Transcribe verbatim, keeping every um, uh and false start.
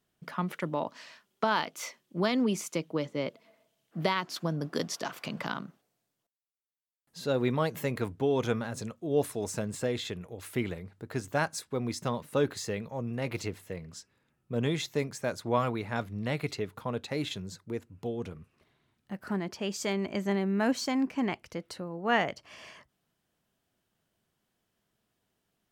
comfortable. But when we stick with it, that's when the good stuff can come. So we might think of boredom as an awful sensation or feeling because that's when we start focusing on negative things. Manoush thinks that's why we have negative connotations with boredom. A connotation is an emotion connected to a word.